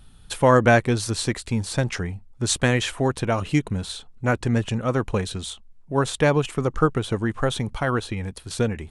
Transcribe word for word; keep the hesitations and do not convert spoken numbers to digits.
As far back as the sixteenth century, the Spanish forts at Alhucemas, not to mention other places, were established for the purpose of repressing piracy in its vicinity.